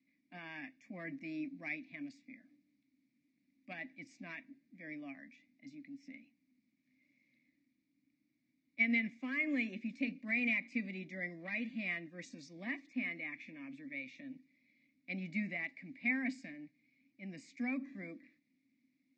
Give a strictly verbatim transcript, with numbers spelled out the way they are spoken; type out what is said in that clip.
uh, toward the right hemisphere. But it's not very large, as you can see. And then finally, if you take brain activity during right hand versus left hand action observation, and you do that comparison, in the stroke group,